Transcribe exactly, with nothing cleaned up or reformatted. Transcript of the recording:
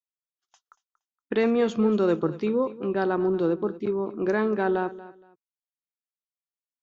Premios Mundo Deportivo, Gala Mundo Deportivo, Gran Gala